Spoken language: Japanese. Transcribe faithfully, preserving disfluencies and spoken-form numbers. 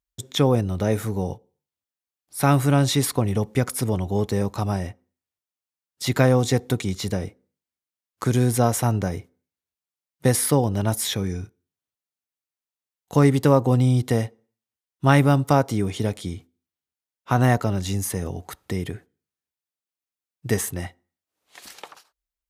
じゅっちょうえんの大富豪、サンフランシスコにろっぴゃくつぼの豪邸を構え、自家用ジェット機いちだい、クルーザーさんだい、別荘をななつ所有。恋人はごにんいて、毎晩パーティーを開き、華やかな人生を送っている。ですね。